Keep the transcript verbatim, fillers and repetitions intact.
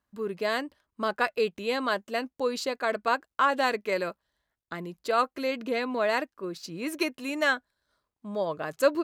भुरग्यान म्हाका ए.टी.एम.तल्यान पयशे काडपाक आदार केलो आनी चॉकलेट घे म्हळ्यार कशीच घेतलीना. मोगाचो भुरगो!